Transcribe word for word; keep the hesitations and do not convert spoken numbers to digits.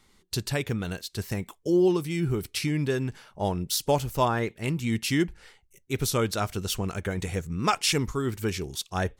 to take a minute to thank all of you who have tuned in on Spotify and YouTube. Episodes after this one are going to have much improved visuals. I